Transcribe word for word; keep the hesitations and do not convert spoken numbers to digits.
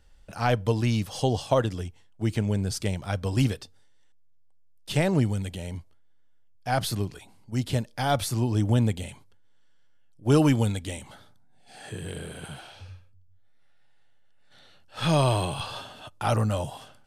I believe wholeheartedly we can win this game. I believe it. Can we win the game? Absolutely. We can absolutely win the game. Will we win the game? Oh, I don't know.